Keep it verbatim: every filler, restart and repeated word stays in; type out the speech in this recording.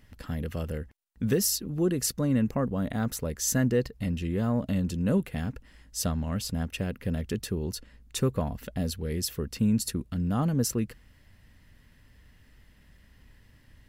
kind of other. This would explain in part why apps like Sendit, N G L, and NoCap, some are Snapchat-connected tools, took off as ways for teens to anonymously